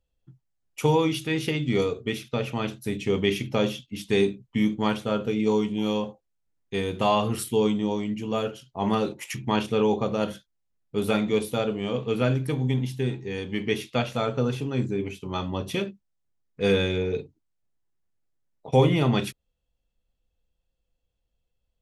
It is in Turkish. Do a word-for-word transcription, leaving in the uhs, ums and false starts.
Çoğu işte şey diyor, Beşiktaş maç seçiyor. Beşiktaş işte büyük maçlarda iyi oynuyor. E, daha hırslı oynuyor oyuncular ama küçük maçlara o kadar özen göstermiyor. Özellikle bugün işte e, bir Beşiktaşlı arkadaşımla izlemiştim ben maçı. E, Konya maçı